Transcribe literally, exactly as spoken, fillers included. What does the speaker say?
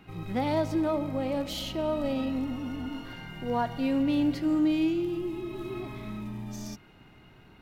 There's no way of showing what you mean to me.